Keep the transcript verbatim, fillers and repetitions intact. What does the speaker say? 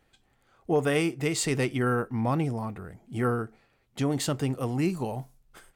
Well, they, they say that you're money laundering. You're doing something illegal